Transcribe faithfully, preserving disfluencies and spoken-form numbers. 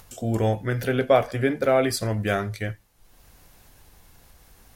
scuro, mentre le parti ventrali sono bianche.